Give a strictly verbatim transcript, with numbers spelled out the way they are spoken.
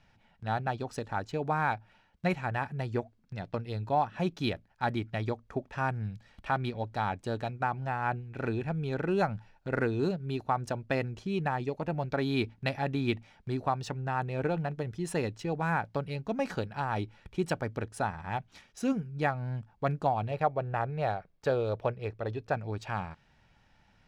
นะนายกเศรษฐาเชื่อว่าในฐานะนายกเนี่ยตนเองก็ให้เกียรติอดีตนายกทุกท่านถ้ามีโอกาสเจอกันตามงานหรือถ้ามีเรื่องหรือมีความจำเป็นที่นายกรัฐมนตรีในอดีตมีความชำนาญในเรื่องนั้นเป็นพิเศษเชื่อว่าตนเองก็ไม่เขินอายที่จะไปปรึกษาซึ่งอย่างวันก่อนนะครับวันนั้นเนี่ยเจอพลเอกประยุทธ์จันทร์โอชา